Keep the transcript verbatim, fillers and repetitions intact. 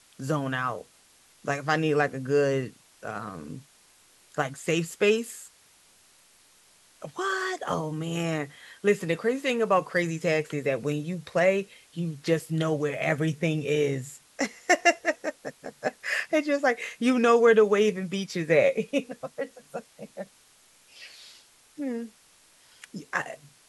zone out. Like if I need like a good um like safe space. What? Oh man. Listen, the crazy thing about Crazy Taxi is that when you play, you just know where everything is. It's just like you know where the wave and beach is at. You know, it's just like, hmm. I,